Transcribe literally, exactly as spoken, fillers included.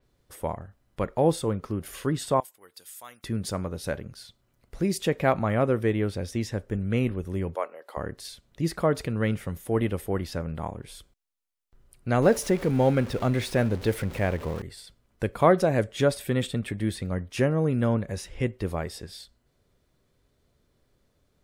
far, but also include free software to fine-tune some of the settings. Please check out my other videos as these have been made with Leo Butner cards. These cards can range from forty dollars to forty-seven dollars. Now let's take a moment to understand the different categories. The cards I have just finished introducing are generally known as H I D devices.